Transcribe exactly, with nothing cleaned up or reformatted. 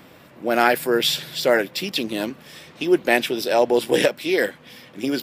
when I first started teaching him, he would bench with his elbows way up here, and he was